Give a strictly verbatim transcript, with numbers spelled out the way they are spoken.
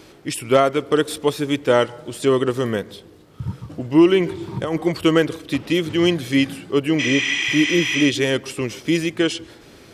estudada para que se possa evitar o seu agravamento. O bullying é um comportamento repetitivo de um indivíduo ou de um grupo que infligem agressões físicas,